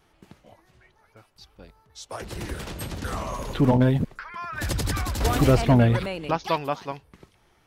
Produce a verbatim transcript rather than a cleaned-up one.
Spike. Spike here. No. Too long A. Two last long A. Last long, last long.